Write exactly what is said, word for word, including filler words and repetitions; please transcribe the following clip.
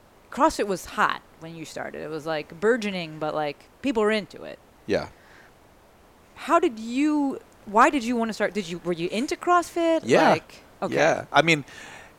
CrossFit was hot when you started. It was like burgeoning, but like people were into it. Yeah. How did you, why did you want to start? Did you, were you into CrossFit? Yeah. Like, okay. Yeah. I mean,